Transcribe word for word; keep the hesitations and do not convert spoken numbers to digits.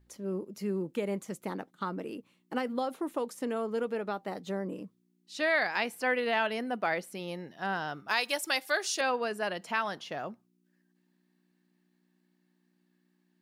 to to get into stand-up comedy. And I'd love for folks to know a little bit about that journey. Sure. I started out in the bar scene. Um, I guess my first show was at a talent show.